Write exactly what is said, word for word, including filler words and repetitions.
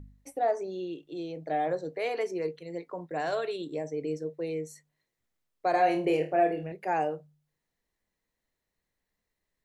y, y entrar a los hoteles y ver quién es el comprador y, y hacer eso pues para vender, para abrir mercado.